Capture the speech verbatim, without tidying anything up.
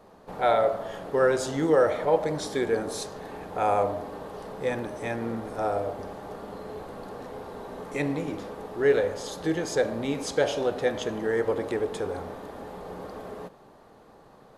Uh, whereas you are helping students um, in, in, uh, in need, really. Students that need special attention, you're able to give it to them.